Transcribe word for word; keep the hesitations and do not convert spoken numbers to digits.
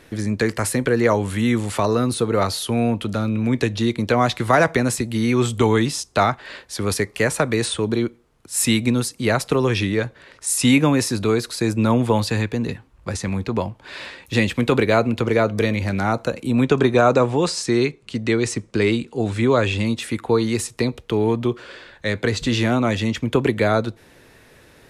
Então ele tá sempre ali ao vivo, falando sobre o assunto, dando muita dica. Então eu acho que vale a pena seguir os dois, tá? Se você quer saber sobre signos e astrologia, sigam esses dois que vocês não vão se arrepender. Vai ser muito bom. Gente, muito obrigado, muito obrigado, Breno e Renata. E muito obrigado a você que deu esse play, ouviu a gente, ficou aí esse tempo todo é, prestigiando a gente. Muito obrigado.